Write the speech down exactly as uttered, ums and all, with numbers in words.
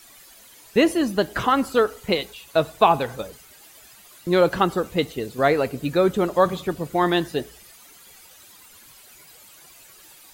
This is the concert pitch of fatherhood. You know what a concert pitch is, right? Like if you go to an orchestra performance and